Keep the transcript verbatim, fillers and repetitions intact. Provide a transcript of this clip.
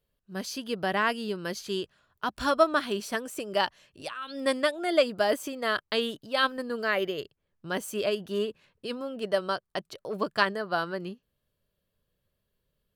ꯃꯁꯤꯒꯤ ꯚꯔꯥꯒꯤ ꯌꯨꯝ ꯑꯁꯤ ꯑꯐꯕ ꯃꯍꯩꯁꯪꯁꯤꯡꯒ ꯌꯥꯝꯅ ꯅꯛꯅ ꯂꯩꯕ ꯑꯁꯤꯅ ꯑꯩ ꯌꯥꯝꯅ ꯅꯨꯡꯉꯥꯏꯔꯦ꯫ ꯃꯁꯤ ꯑꯩꯒꯤ ꯏꯃꯨꯡꯒꯤꯗꯃꯛ ꯑꯆꯧꯕ ꯀꯥꯟꯅꯕ ꯑꯃꯅꯤ꯫